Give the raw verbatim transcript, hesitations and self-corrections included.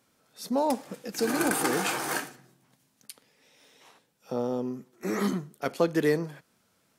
Small, it's a little fridge. Um, I plugged it in